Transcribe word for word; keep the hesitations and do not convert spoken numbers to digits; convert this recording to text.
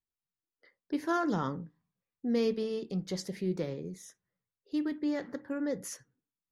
Before long, maybe in just a few days, he would be at the Pyramids.